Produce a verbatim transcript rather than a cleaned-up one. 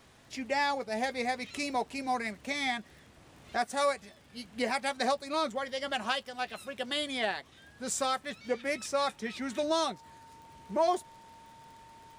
you down with a heavy, heavy chemo, chemo in a can. That's how it, you, you have to have the healthy lungs. Why do you think I've been hiking like a freaking maniac? The softest, the big soft tissue is the lungs. Most